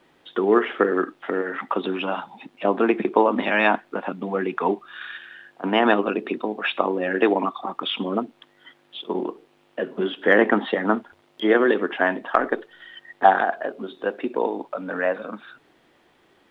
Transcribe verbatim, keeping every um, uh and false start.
stores for for because there was a elderly people in the area that had nowhere to go, and them elderly people were still there at one o'clock this morning. So it was very concerning. Whoever they were trying to target, uh, it was the people and the residents